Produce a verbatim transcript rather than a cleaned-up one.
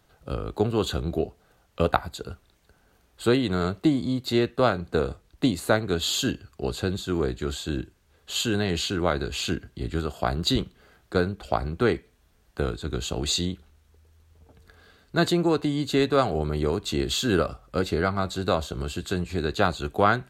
呃工作成果而打折。所以呢，第一阶段的第三个室，我称之为就是室内室外的室，也就是环境跟团队的这个熟悉。那经过第一阶段，我们有解释了，而且让他知道什么是正确的价值观，